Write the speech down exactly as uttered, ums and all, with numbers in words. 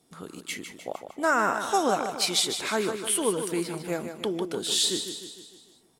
何一句话。那后来其实他有做了非常非常多的事，